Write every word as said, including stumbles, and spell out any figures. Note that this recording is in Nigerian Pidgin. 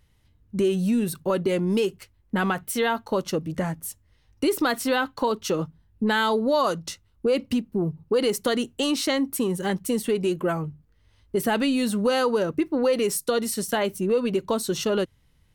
dey use or dem make na material culture be that. This material culture na word wey people wey dey study ancient things and things wey dey ground dey sabi use well well. People wey dey study society wey we dey call sociology